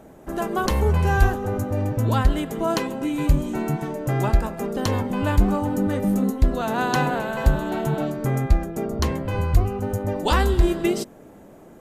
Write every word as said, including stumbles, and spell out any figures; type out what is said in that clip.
Tamafuta waliporudi wakakuta na mlango umefungwa. Walibisha